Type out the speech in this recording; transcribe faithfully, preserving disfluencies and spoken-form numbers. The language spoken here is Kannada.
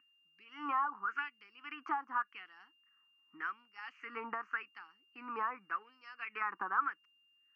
ಬಿಲ್ನ್ಯಾಗ ಹೊಸ ಡೆಲಿವರಿ ಚಾರ್ಜ್ ಹಾಕ್ಯಾರ. ನಮ್ ಗ್ಯಾಸ್ ಸಿಲಿಂಡರ್ ಸೈತ ಇನ್ಮ್ಯಾಲ್ ಡೌಲ್ನ್ಯಾಗ ಅಡ್ಯಾಡ್ತದ ಮತ್